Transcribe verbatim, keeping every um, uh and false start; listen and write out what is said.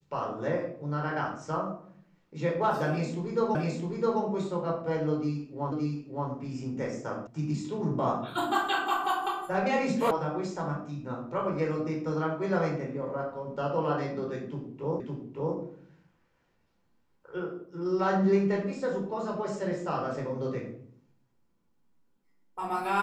spalle una ragazza. Dice, guarda, mi hai Sì. stupito con, mi hai stupito con questo cappello di One, di One Piece in testa. Ti disturba? La mia risposta da questa mattina, proprio gliel'ho detto tranquillamente, gli ho raccontato l'aneddoto e tutto, tutto. Eh, la- L'intervista su cosa può essere stata, secondo te? Ma magari